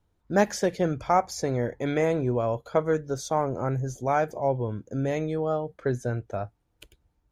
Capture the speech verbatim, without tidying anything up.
Mexican pop singer Emmanuel covered the song on his live album Emmanuel Presenta.